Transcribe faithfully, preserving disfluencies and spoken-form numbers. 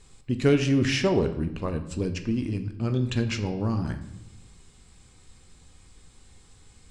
"Because you show it," replied Fledgeby in unintentional rhyme.